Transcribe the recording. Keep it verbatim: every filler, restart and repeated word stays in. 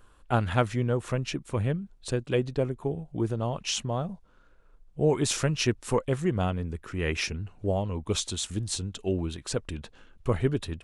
"And have you no friendship for him?" said Lady Delacour, with an arch smile. "Or is friendship for every man in the creation, one Augustus Vincent always excepted, prohibited